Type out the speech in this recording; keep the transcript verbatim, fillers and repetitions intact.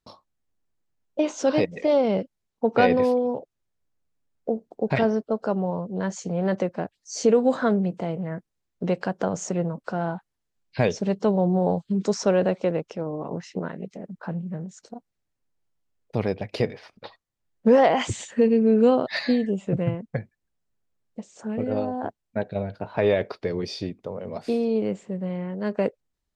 え、それっはい。て、他えーです。のお、おはい。かずとかもなしに、なんていうか、白ご飯みたいな食べ方をするのか、はい。それとももう、ほんとそれだけで今日はおしまいみたいな感じなんですか？それだけですね。うわ、すごい、いいですね。えそこれはれは、なかなか早くて美味しいと思います。いいですね。なんか、